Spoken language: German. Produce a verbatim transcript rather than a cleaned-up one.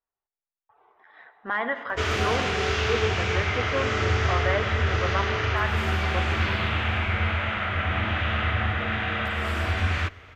Meine Fraktion steht die Verwirklichung des Orwellschen Überwachungsstaates im Grunde.